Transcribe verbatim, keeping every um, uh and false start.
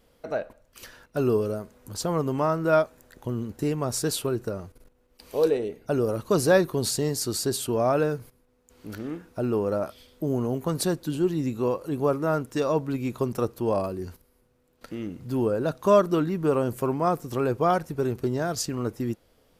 Allora, facciamo una domanda con tema sessualità. Olè. Allora, cos'è il consenso sessuale? Mm-hmm. Allora, uno, un concetto giuridico riguardante obblighi contrattuali. Mm. Due, l'accordo libero e informato tra le parti per impegnarsi in un'attività.